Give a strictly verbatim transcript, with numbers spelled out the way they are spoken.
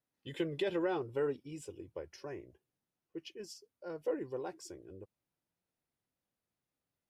You can get around very easily by train, which is uh, very relaxing and